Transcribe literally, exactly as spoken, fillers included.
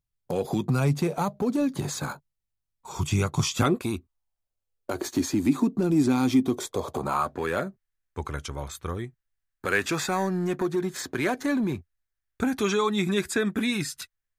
Ochutnajte a podelte sa. Chutí ako šťanky. Ak ste si vychutnali zážitok z tohto nápoja, pokračoval stroj, prečo sa on nepodeliť s priateľmi? Pretože o nich nechcem prísť,